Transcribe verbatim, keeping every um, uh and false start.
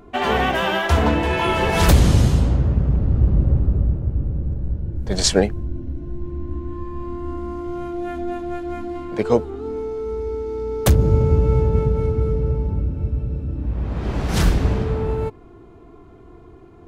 तेजस्विनी, देखो